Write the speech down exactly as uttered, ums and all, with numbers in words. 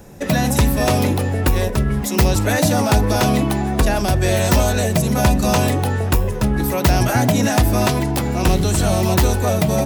Plenty for me, yeah. Too much pressure, my body. Chama bere mole, timba coin. The front and back in a phone. I'm a to show, I'm a to